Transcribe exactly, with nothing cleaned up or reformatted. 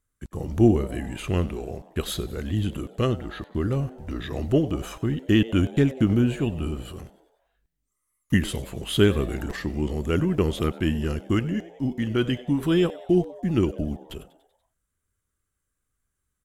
Et quand Beau avait eu soin de remplir sa valise de pain, de chocolat, de jambon, de fruits et de quelques mesures de vin, ils s'enfoncèrent avec leurs chevaux andalous dans un pays inconnu où ils ne découvrirent aucune route.